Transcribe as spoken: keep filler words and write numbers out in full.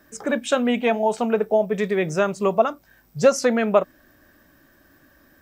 Description మీకు ఏం అవసరం లేదు కాంపిటేటివ్ ఎగ్జామ్స్ లోపల. Just remember